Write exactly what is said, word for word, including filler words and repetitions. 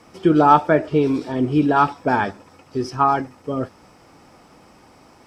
to laugh at him and he laughed back. His heart burst.